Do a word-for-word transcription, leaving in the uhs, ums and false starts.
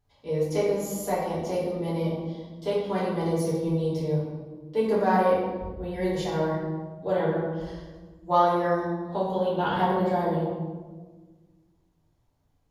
is take a second, take a minute, take twenty minutes if you need to. Think about it when you're in the shower, whatever, while you're hopefully not having to drive it.